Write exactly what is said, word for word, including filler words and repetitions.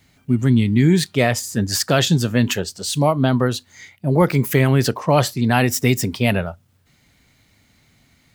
We bring you news, guests, and discussions of interest to smart members and working families across the United States and Canada.